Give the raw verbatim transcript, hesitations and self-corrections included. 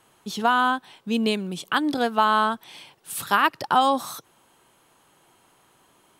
ich wahr? Wie nehmen mich andere wahr? Fragt auch